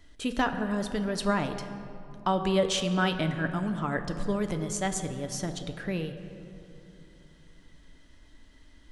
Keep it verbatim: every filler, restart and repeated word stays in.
She thought her husband was right, albeit she might in her own heart deplore the necessity of such a decree.